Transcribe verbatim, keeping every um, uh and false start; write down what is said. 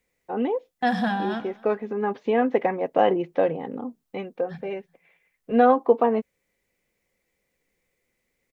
y si Ajá. escoges una opción se cambia toda la historia, ¿no? Entonces, no ocupan